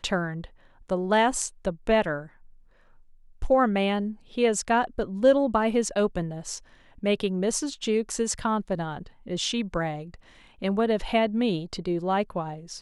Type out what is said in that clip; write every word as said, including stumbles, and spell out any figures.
turned, the less the better. Poor man, he has got but little by his openness, making Missus Jewkes his confidant, as she bragged, and would have had me to do likewise.